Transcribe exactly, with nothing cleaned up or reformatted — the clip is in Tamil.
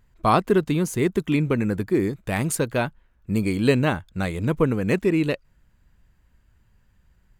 பாத்திரத்தையும் சேத்து கிளீன் பண்ணுனதுக்கு தேங்க்ஸ் அக்கா, நீங்க இல்லைன்னா நான் என்ன பண்ணுவேன்னே தெரியல.